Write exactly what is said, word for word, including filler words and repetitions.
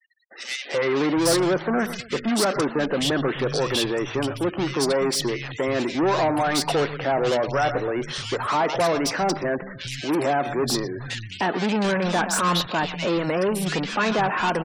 Hey, Leading Ready listener, if you represent a membership organization looking for ways to expand your online course catalog rapidly with high-quality content, we have good news. At leading learning dot com slash A M A, you can find out how to